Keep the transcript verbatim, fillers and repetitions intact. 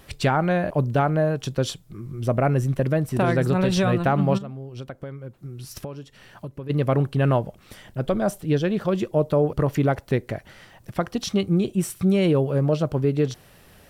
chciane, oddane, czy też zabrane z interwencji tak, egzotycznej. Tam mhm. można mu, że tak powiem, stworzyć odpowiednie warunki na nowo. Natomiast jeżeli chodzi o tą profilaktykę, faktycznie nie istnieją, można powiedzieć,